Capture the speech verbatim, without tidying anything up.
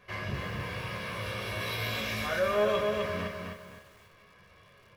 Aduh.